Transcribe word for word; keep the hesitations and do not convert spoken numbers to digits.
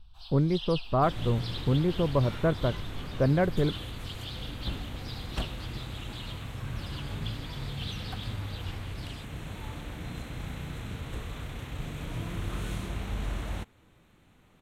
ਉੱਨੀ ਸੌ ਸਤਾਹਠ ਤੋਂ ਉੱਨੀ ਸੌ ਬਹੱਤਰ ਤੱਕ ਕੰਨੜ ਫਿਲਮ